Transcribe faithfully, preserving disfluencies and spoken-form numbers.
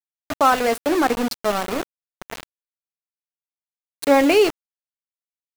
పాలు వేసుకొని మరిగించుకోవాలి. చూడండి